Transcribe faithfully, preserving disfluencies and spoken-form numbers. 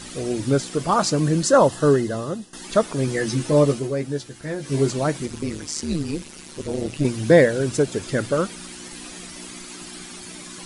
Old Mister Possum himself hurried on, chuckling as he thought of the way Mister Panther was likely to be received with old King Bear in such a temper.